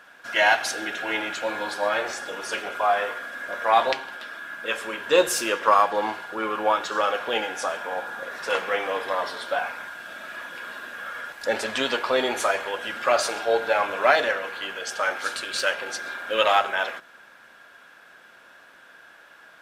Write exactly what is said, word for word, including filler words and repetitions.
gaps in between each one of those lines that would signify a problem. If we did see a problem, we would want to run a cleaning cycle to bring those nozzles back. And to do the cleaning cycle, if you press and hold down the right arrow key this time for two seconds, it would automatically